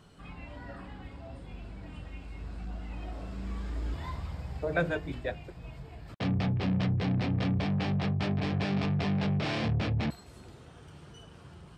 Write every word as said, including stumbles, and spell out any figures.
छोटा सा पिज्जा।